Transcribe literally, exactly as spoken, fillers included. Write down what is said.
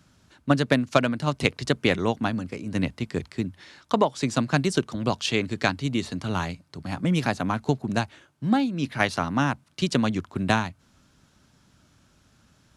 มันจะเป็น fundamental tech ที่จะเปลี่ยนโลกไหมเหมือนกับอินเทอร์เน็ตที่เกิดขึ้นเขาบอกสิ่งสำคัญที่สุดของบล็อกเชนคือการที่ decentralize ถูกไหมฮะไม่มีใครสามารถควบคุมได้ไม่มีใครสามารถที่จะมาหยุดคุณได้